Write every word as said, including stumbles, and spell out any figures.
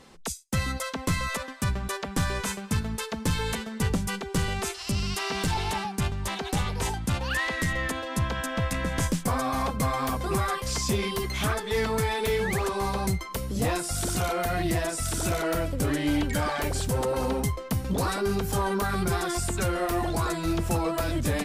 One for my master, one for the day.